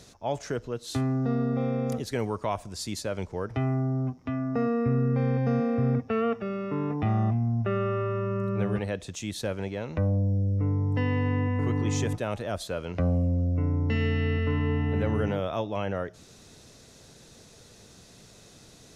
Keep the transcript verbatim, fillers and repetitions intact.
all triplets. It's going to work off of the C seven chord. And then we're going to head to G seven again. Quickly shift down to F seven. And then we're going to outline our